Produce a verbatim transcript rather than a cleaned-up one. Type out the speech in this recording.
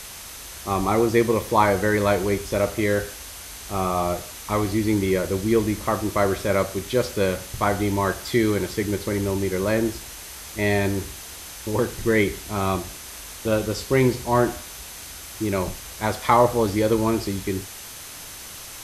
Um, I was able to fly a very lightweight setup here. Uh, I was using the, uh, the Wieldy carbon fiber setup with just a five D Mark two and a Sigma twenty millimeter lens, and it worked great. Um, the, the springs aren't, you know, as powerful as the other ones, so you can